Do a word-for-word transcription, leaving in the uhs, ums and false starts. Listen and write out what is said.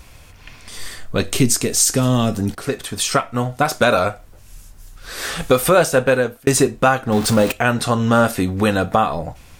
where kids get scarred and clipped with shrapnel. That's better. But first I better visit Bagnall to make Anton Murphy win a battle.